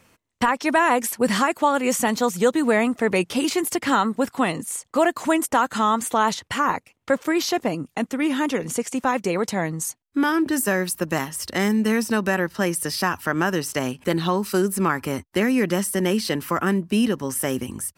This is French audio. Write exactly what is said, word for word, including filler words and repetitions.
Pack your bags with high-quality essentials you'll be wearing for vacations to come with Quince. Go to quince.com slash pack for free shipping and three sixty-five day returns. Mom deserves the best, and there's no better place to shop for Mother's Day than Whole Foods Market. They're your destination for unbeatable savings.